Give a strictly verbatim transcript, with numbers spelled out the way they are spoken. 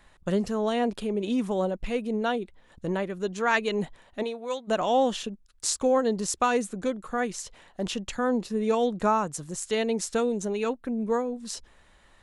But into the land came an evil and a pagan knight, the Knight of the Dragon, and he willed that all should scorn and despise the good Christ, and should turn to the old gods of the standing stones and the oaken groves.